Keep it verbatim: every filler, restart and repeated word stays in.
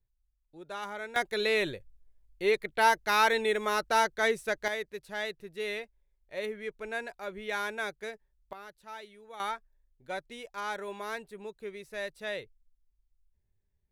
उदाहरणक लेल, एक टा कार निर्माता कहि सकैत छथि जे एहि विपणन अभियानक पाछाँ युवा, गति आ रोमाञ्च मुख्य विषय छै।